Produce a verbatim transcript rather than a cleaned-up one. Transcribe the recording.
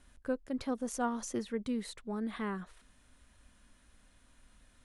Cook until the sauce is reduced one half.